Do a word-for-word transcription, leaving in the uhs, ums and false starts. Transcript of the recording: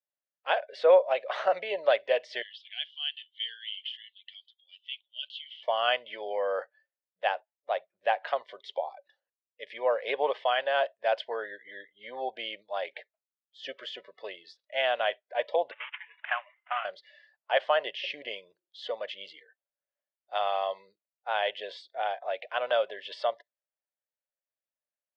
I so like I'm being like dead serious. Like I find it very extremely comfortable. I think once you find your that like that comfort spot, if you are able to find that, that's where you're, you're you will be like super super pleased. And I I told them countless times, I find it shooting so much easier. Um, I just uh, like I don't know. There's just something.